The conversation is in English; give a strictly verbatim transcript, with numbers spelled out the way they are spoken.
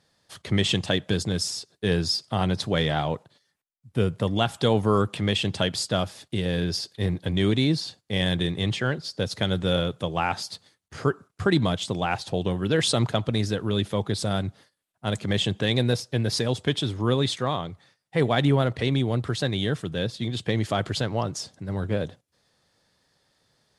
commission type business is on its way out. The the leftover commission type stuff is in annuities and in insurance. That's kind of the the last, pr- pretty much the last holdover. There's some companies that really focus on on a commission thing, and this and the sales pitch is really strong. Hey, why do you want to pay me one percent a year for this? You can just pay me five percent once, and then we're good.